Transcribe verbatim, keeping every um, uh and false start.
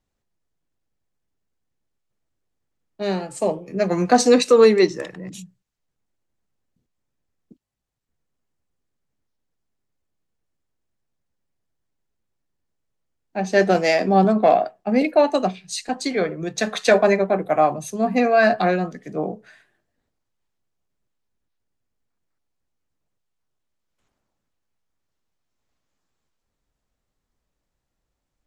うん、そうね。なんか昔の人のイメージだよね。あ、それだね。まあなんか、アメリカはただ歯科治療にむちゃくちゃお金かかるから、まあ、その辺はあれなんだけど、